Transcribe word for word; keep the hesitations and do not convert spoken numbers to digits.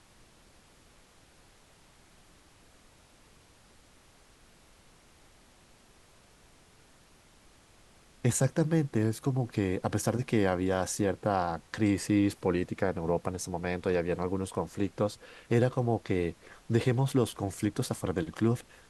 Exactamente, es como que a pesar de que había cierta crisis política en Europa en ese momento y habían algunos conflictos, era como que dejemos los conflictos afuera del club